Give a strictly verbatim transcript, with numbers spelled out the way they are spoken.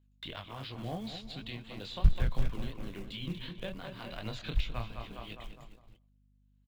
Die Arrangements zu den von der Software komponierten Melodien werden anhand einer Skriptsprache generiert.